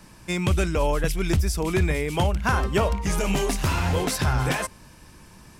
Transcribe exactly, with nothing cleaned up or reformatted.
name of the Lord as we lift His holy name on high. Yo, He's the Most High. Most High. That's